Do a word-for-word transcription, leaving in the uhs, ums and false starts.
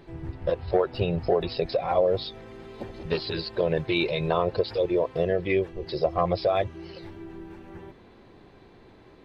at fourteen forty-six hours. This is going to be a non-custodial interview, which is a homicide.